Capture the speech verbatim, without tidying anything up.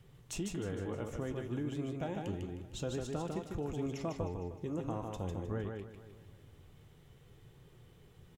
Tigre were afraid of losing badly, so they started causing trouble in the halftime break.